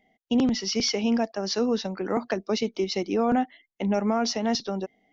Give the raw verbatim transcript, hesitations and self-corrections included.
Inimese sisse hingatavas õhus on küll rohkelt positiivseid ioone, ent normaalse enesetunde